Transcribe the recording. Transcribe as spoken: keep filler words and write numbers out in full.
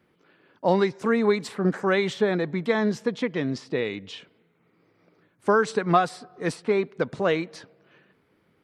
Only three weeks from creation, it begins the chicken stage. First, it must escape the plate.